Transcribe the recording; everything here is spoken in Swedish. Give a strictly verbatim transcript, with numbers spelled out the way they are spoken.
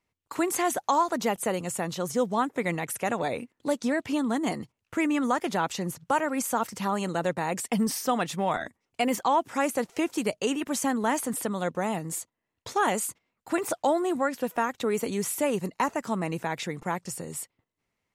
Quince has all the jet-setting essentials you'll want for your next getaway, like European linen, premium luggage options, buttery soft Italian leather bags, and so much more. And is all priced at fifty to eighty percent less than similar brands. Plus, Quince only works with factories that use safe and ethical manufacturing practices.